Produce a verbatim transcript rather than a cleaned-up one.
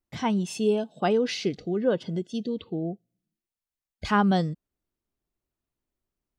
看一些怀有使徒热忱的基督徒，他们